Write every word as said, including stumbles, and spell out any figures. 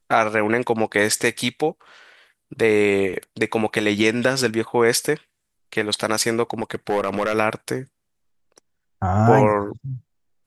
ah, reúnen como que este equipo de, de como que leyendas del viejo oeste, que lo están haciendo como que por amor al arte, Ah, por,